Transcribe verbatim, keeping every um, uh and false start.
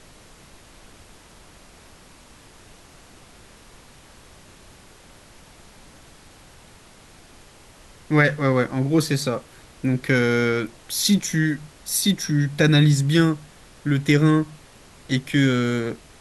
Ouais, ouais, ouais, en gros, c'est ça. Donc, euh, si tu, si tu t'analyses bien le terrain et que,